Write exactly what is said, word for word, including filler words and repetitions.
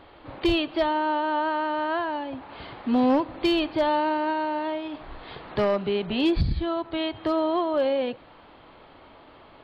মুক্তি চাই মুক্তি চাই তবে বিশ্ব পেত এক